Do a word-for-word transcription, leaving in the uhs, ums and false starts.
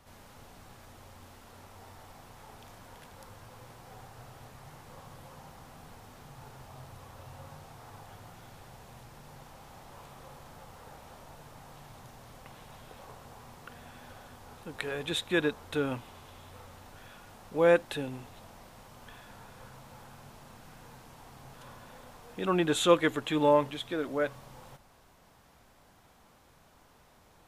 Okay, just get it uh, wet, and you don't need to soak it for too long, just get it wet.